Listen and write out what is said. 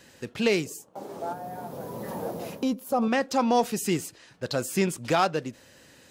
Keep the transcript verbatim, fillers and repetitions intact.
the place. It's a metamorphosis that has since gathered its